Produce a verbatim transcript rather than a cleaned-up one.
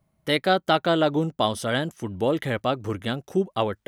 तेका ताका लागून पावसाळ्यांत फुटबॉल खेळपाक भुरग्यांक खूब आवडटा.